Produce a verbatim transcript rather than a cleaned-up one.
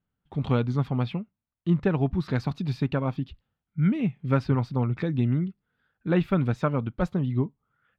contre la désinformation, Intel repousse la sortie de ses cartes graphiques, mais va se lancer dans le cloud gaming, l'iPhone va servir de passe Navigo,